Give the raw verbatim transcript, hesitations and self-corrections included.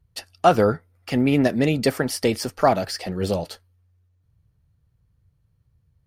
"Other" can mean that many different states of products can result.